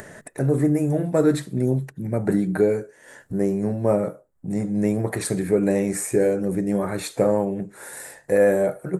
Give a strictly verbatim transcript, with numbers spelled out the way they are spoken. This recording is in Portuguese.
Eu não vi nenhum barulho de, nenhuma briga, nenhuma, nem- nenhuma questão de violência, não vi nenhum arrastão. É,